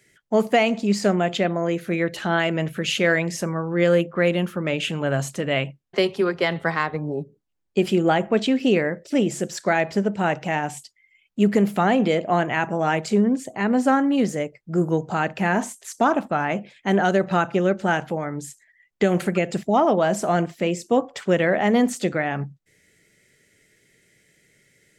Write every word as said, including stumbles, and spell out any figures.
Well, thank you so much, Emily, for your time and for sharing some really great information with us today. Thank you again for having me. If you like what you hear, please subscribe to the podcast. You can find it on Apple iTunes, Amazon Music, Google Podcasts, Spotify, and other popular platforms. Don't forget to follow us on Facebook, Twitter, and Instagram.